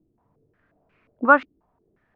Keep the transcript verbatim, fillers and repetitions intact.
વર્ષ